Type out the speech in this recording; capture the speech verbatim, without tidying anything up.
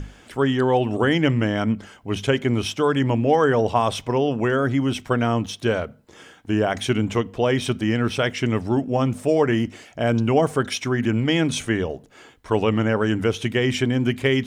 Three-year-old Raina Man was taken to Sturdy Memorial Hospital, where he was pronounced dead. The accident took place at the intersection of Route one forty and Norfolk Street in Mansfield. Preliminary investigation indicates